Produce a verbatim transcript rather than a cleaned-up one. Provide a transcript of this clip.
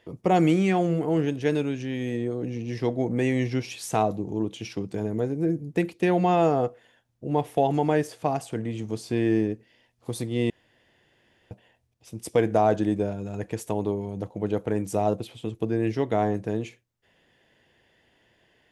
Pra mim é um, é um gênero de, de de jogo meio injustiçado, o loot shooter, né? Mas ele tem que ter uma, uma forma mais fácil ali de você conseguir essa disparidade ali da, da da questão do, da curva de aprendizado para as pessoas poderem jogar, entende?